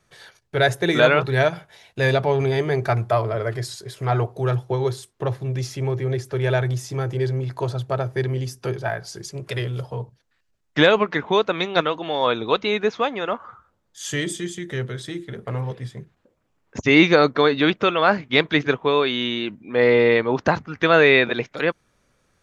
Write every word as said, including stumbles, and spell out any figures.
Pero a este le di la Claro. oportunidad, le di la oportunidad y me ha encantado. La verdad que es, es una locura el juego, es profundísimo, tiene una historia larguísima, tienes mil cosas para hacer, mil historias. O sea, es, es increíble el juego. Claro, porque el juego también ganó como el GOTY de su año, ¿no? Sí, sí, sí, que pero sí, que le ganó el GOTY, sí. Sí, co- co- yo he visto nomás gameplays del juego y me, me gusta harto el tema de, de la historia.